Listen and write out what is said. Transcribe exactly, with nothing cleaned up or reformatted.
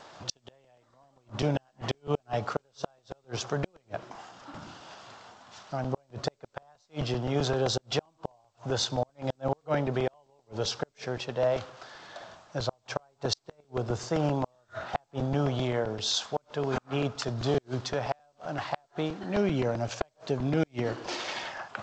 today I normally do not do, and I criticize others for doing it. I'm going to take a passage and use it as a jump-off this morning, and then we're going to be all over the Scripture today, as I'll try to stay with the theme of Happy New Year's. What do we need to do to have a Happy New Year, an effective New Year?